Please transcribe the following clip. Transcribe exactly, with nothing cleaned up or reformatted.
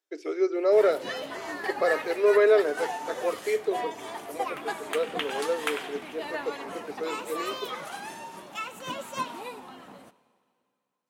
episodios de una hora, que para hacer novela la neta está cortito, porque estamos acostumbrados a novelas de trescientos, cuatrocientos episodios, diez minutos.